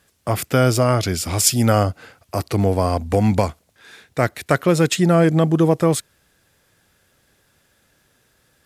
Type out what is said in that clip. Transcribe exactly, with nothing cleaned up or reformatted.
a v té záři zhasíná atomová bomba. Tak takhle začíná jedna budovatelská